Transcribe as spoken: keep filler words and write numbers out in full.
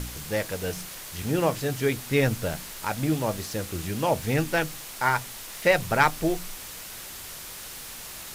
As décadas de mil novecentos e oitenta a mil novecentos e noventa, a FEBRAPO